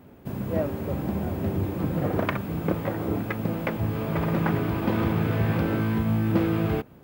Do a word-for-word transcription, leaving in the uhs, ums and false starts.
Yeah, let's go.